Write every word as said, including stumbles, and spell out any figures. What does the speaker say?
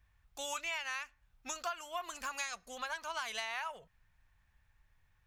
กูเนี่ยนะมึงก็รู้ว่ามึงทำงานกับกูมาตั้งเท่าไหร่แล้ว